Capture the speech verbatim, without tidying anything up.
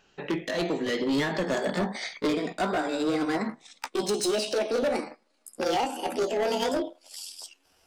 Type of laser यहाँ तक आता था, लेकिन अब आ गया ये हमारा जीएसटी एप्लीकेबल। यस एप्लीकेबल है जी।